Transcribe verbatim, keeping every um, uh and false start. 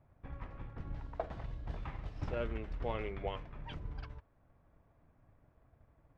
seven twenty-one.